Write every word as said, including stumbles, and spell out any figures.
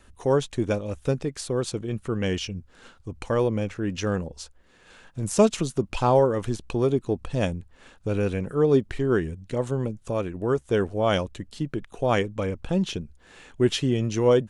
of course, to that authentic source of information, the parliamentary journals. And such was the power of his political pen that at an early period government thought it worth their while to keep it quiet by a pension, which he enjoyed